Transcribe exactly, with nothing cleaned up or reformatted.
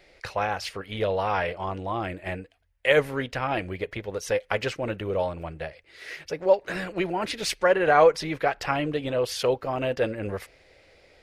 class for E L I online, and every time we get people that say, I just want to do it all in one day. It's like, well, we want you to spread it out so you've got time to, you know, soak on it and, and ref-